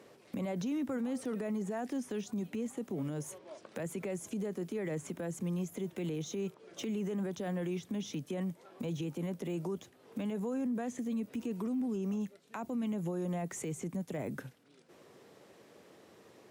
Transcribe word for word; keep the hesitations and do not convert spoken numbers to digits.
Menaxhimi përmes organizatës është një pjesë e punës, pasi ka sfida të tjera sipas ministrit Peleshi, që lidhen veçanërisht me shitjen, me gjetjen e tregut, me nevojën mbasi të një pike grumbullimi apo me nevojën e aksesit në treg.